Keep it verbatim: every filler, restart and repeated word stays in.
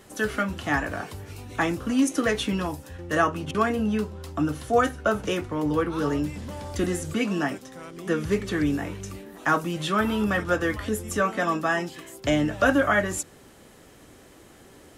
From Canada. I'm pleased to let you know that I'll be joining you on the fourth of April, Lord willing, to this big night, the Victory Night. I'll be joining my brother Christian Calambagne and other artists